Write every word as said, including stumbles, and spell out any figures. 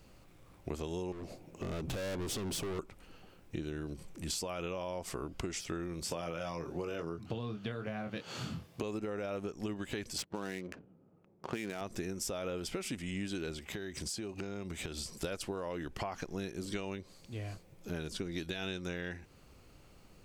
with a little uh, tab of some sort. Either you slide it off or push through and slide it out or whatever. Blow the dirt out of it. Blow the dirt out of it, lubricate the spring, clean out the inside of it, especially if you use it as a carry conceal gun, because that's where all your pocket lint is going. Yeah. And it's going to get down in there.